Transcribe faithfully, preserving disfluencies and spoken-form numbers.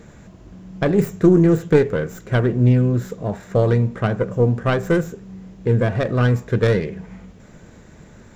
At least two newspapers carried news of falling private home prices in their headlines today.